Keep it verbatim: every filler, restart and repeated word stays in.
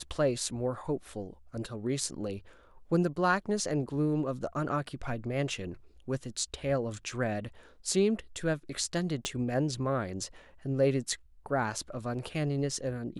place more hopeful until recently, when the blackness and gloom of the unoccupied mansion, with its tale of dread, seemed to have extended to men's minds and laid its grasp of uncanniness and